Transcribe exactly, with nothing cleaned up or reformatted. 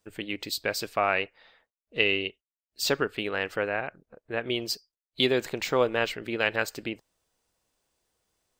for you to specify a separate V LAN for that. That means either the control and management V LAN has to be